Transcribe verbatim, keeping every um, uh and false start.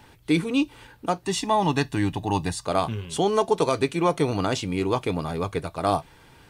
っていうふうになってしまうのでというところですから、うん、そんなことができるわけもないし見えるわけもないわけだから、